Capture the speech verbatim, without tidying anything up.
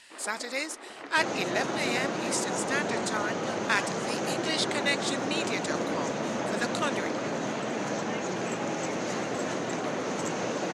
Saturdays at eleven a m Eastern Standard Time at the english connection media dot com for the Conduit